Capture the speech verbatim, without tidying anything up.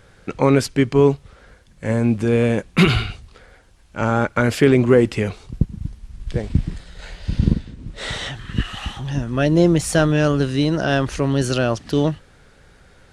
honest people, and uh, uh, I'm feeling great here. Thank you. My name is Samuel Levin. I am from Israel too.